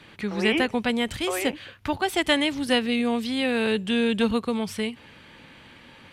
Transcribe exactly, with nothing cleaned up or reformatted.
que vous oui. êtes accompagnatrice. Oui. Pourquoi cette année vous avez eu envie euh, de, de recommencer ?